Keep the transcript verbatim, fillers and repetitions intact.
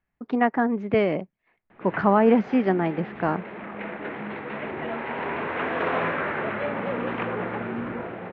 大きな感じで、こう、可愛らしいじゃないですか。